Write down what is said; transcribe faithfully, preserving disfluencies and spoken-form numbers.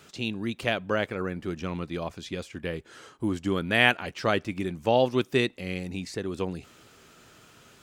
recap bracket. I ran into a gentleman at the office yesterday who was doing that. I tried to get involved with it, and he said it was only